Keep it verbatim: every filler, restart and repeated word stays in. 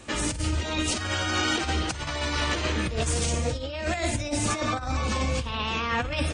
This is irresistible. Harris